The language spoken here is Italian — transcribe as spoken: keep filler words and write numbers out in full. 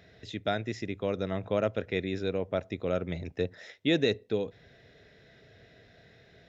partecipanti si ricordano ancora perché risero particolarmente. Io ho detto